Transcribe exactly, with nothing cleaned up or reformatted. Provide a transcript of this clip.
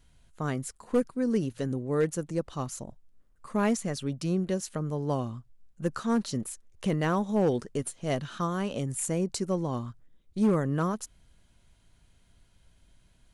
finds quick relief in the words of the apostle. Christ has redeemed us from the law. The conscience can now hold its head high and say to the law, "You are not